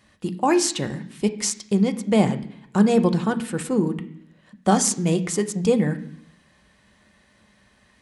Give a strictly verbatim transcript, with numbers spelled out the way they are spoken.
The oyster, fixed in its bed, unable to hunt for food, thus makes its dinner